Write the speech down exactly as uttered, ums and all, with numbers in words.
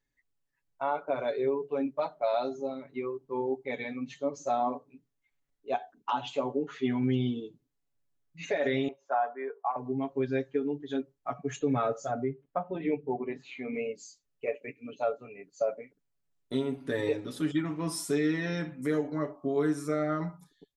Ah, cara, eu tô indo pra casa e eu tô querendo descansar e a- assistir algum filme diferente, sabe? Alguma coisa que eu não esteja acostumado, sabe? Pra fugir um pouco desses filmes que é feito nos Estados Unidos, sabe? E- Entendo. Eu sugiro você ver alguma coisa.